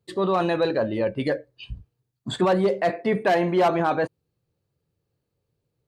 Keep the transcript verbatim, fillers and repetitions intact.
इसको तो अनेबल कर लिया, ठीक है। उसके बाद ये एक्टिव टाइम भी आप यहाँ पे